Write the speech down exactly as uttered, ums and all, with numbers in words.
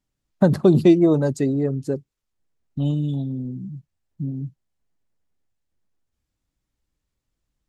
तो यही होना चाहिए आंसर। हम्म। हम्म।